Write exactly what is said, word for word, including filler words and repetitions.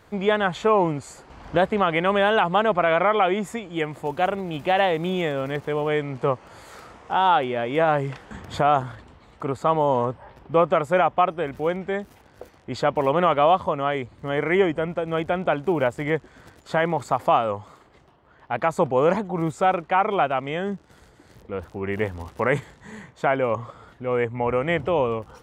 Indiana Jones. Lástima que no me dan las manos para agarrar la bici y enfocar mi cara de miedo en este momento. Ay, ay, ay. Ya cruzamos dos terceras partes del puente y ya por lo menos acá abajo no hay, no hay río y tanta, no hay tanta altura, así que ya hemos zafado. ¿Acaso podrá cruzar Carla también? Lo descubriremos. Por ahí ya lo, lo desmoroné todo.